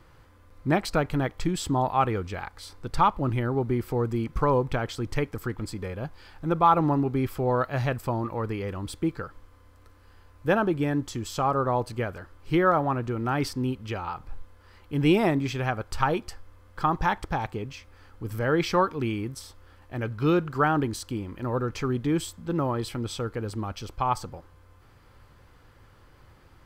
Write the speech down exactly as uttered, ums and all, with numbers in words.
Next, I connect two small audio jacks. The top one here will be for the probe to actually take the frequency data, and the bottom one will be for a headphone or the eight ohm speaker. Then I begin to solder it all together. Here I want to do a nice, neat job. In the end, you should have a tight, compact package with very short leads and a good grounding scheme in order to reduce the noise from the circuit as much as possible.